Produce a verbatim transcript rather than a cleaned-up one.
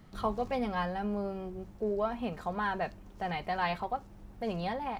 เขาก็เป็นอย่างนั้นแล้วมึงกูก็เห็นเขามาแบบแต่ไหนแต่ไรเขาก็เป็นอย่างนี้แหละ